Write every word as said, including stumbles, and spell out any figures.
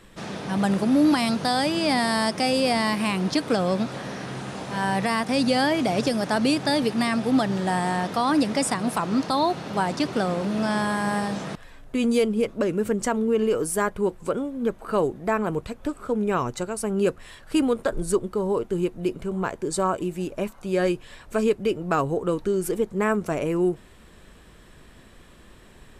Mình cũng muốn mang tới cái hàng chất lượng ra thế giới để cho người ta biết tới Việt Nam của mình là có những cái sản phẩm tốt và chất lượng. Tuy nhiên, hiện bảy mươi phần trăm nguyên liệu da thuộc vẫn nhập khẩu đang là một thách thức không nhỏ cho các doanh nghiệp khi muốn tận dụng cơ hội từ Hiệp định Thương mại Tự do E V F T A và Hiệp định Bảo hộ Đầu tư giữa Việt Nam và E U.